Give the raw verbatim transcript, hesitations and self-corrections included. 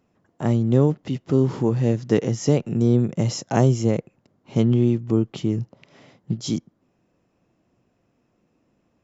I know people who have the exact name as Isaac Henry Burkill, J